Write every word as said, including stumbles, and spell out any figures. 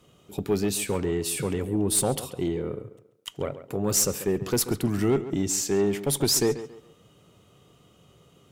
proposé sur les, sur les roues au centre. Et euh, voilà, pour moi, ça fait presque tout le jeu. Et c'est, je pense que c'est